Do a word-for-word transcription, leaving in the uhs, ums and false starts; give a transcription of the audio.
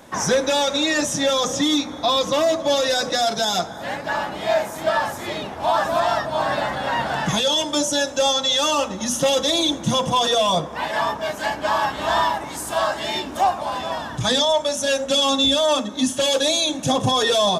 زندانی سیاسی آزاد باید گردد. زندانی سیاسی آزاد باید گردد. پیام به زندانیان ایستاده ایم تا پایان. پیام به زندانیان ایستاده ایم تا پایان. پیام به زندانیان ایستاده ایم تا پایان.